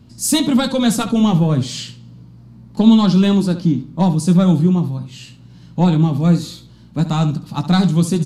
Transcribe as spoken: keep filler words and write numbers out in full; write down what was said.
sempre vai começar com uma voz. Como nós lemos aqui. Ó, você vai ouvir uma voz. Olha, uma voz vai estar atrás de você